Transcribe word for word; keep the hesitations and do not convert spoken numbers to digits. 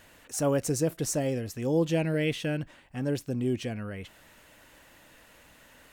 So it's as if to say there's the old generation and there's the new generation.